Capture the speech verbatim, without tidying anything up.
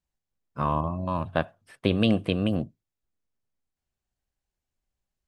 อ๋อแบบสตรีมมิ่งสตรีมมิ่ง